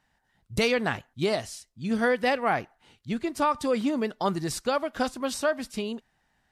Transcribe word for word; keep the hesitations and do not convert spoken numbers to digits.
day or night. Yes, you heard that right. You can talk to a human on the Discover customer service team